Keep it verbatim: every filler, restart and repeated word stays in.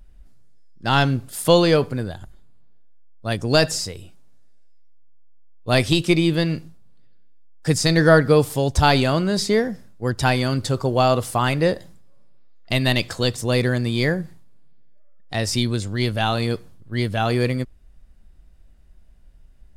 I'm fully open to that. Like, let's see. Like, he could even... Could Syndergaard go full Taillon this year? Where Taillon took a while to find it, and then it clicked later in the year as he was reevalu- reevaluating it.